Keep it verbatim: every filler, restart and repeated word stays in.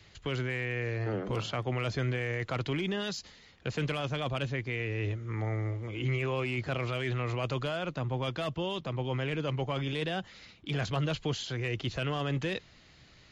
Después de pues acumulación de cartulinas, el centro de la zaga parece que Íñigo y Carlos David nos va a tocar, tampoco a Capo, tampoco Melero, tampoco a Aguilera, y las bandas pues eh, quizá nuevamente